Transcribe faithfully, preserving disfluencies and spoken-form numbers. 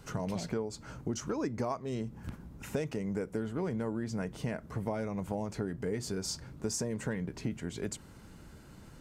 trauma okay. skills, which really got me thinking that there's really no reason I can't provide on a voluntary basis the same training to teachers. It's